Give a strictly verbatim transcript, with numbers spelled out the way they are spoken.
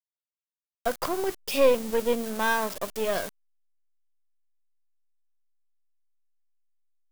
A comet came within miles of the earth.